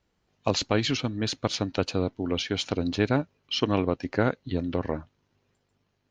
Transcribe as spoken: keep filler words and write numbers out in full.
Els països amb més percentatge de població estrangera són el Vaticà i Andorra.